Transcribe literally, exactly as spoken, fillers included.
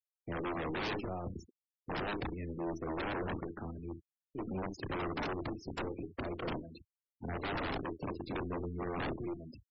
you know, we have real jobs, we're working in these a real local economy. It needs to be able to be supported by government. And I don't think it's a two million euro agreement